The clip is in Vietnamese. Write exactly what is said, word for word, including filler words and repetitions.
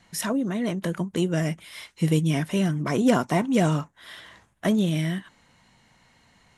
sáu giờ mấy là em từ công ty về, thì về nhà phải gần bảy giờ tám giờ. Ở nhà